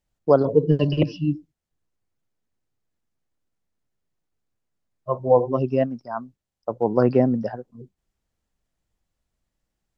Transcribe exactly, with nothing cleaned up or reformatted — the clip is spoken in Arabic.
ولا قلت اجيب فيه؟ طب والله جامد يا عم. طب والله جامد، دي حاجة كويسة.